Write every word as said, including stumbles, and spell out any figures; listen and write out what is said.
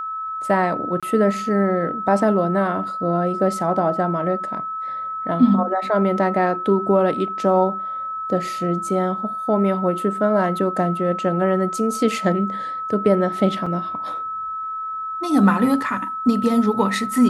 在我去的是巴塞罗那和一个小岛叫马略卡，然后嗯在上面大概度过了一周的时间，后后面回去芬兰就感觉整个人的精气神都变得非常的好。那个马略卡那边，如果是自己